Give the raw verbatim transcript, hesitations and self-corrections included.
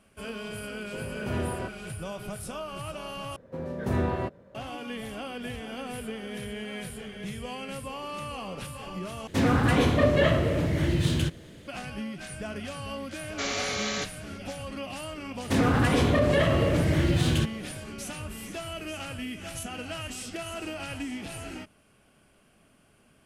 سرلشگر علی